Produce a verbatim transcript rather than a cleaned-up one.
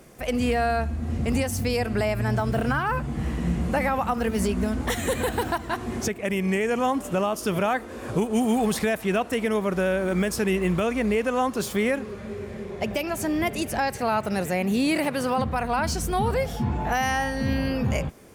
In die, uh, in die sfeer blijven. En dan daarna, dan gaan we andere muziek doen. Zeg, en in Nederland, de laatste vraag. Hoe, hoe, hoe omschrijf je dat tegenover de mensen in, in België, Nederland, de sfeer? Ik denk dat ze net iets uitgelatener zijn. Hier hebben ze wel een paar glaasjes nodig. En